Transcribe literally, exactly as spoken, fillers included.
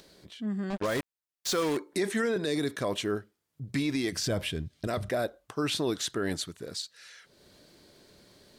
mm-hmm. right? So if you're in a negative culture, be the exception. And I've got personal experience with this.